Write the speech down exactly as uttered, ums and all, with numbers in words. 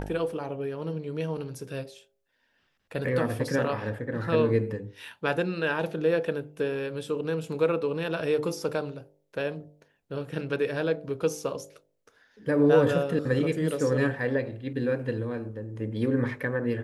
كتير قوي في العربيه، وانا من يوميها وانا ما نسيتهاش. كانت ايوه، على تحفه فكرة على الصراحه. فكرة حلو اه. جدا. بعدين عارف اللي هي كانت آه، مش اغنيه، مش مجرد اغنيه، لا هي قصه كامله، فاهم؟ اللي هو كان بادئها لك بقصه اصلا. لا، لا وهو شفت ده لما يجي في خطيره نص الأغنية راح الصراحه. قايل لك يجيب الواد اللي هو اللي بيجيب المحكمة دي،